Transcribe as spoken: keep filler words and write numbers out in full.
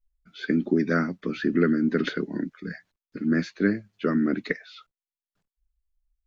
Se'n cuidà possiblement el seu oncle, el mestre Joan Marquès.